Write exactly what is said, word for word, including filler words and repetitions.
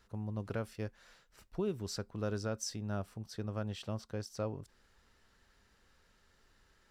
taką monografię wpływu sekularyzacji na funkcjonowanie Śląska jest cały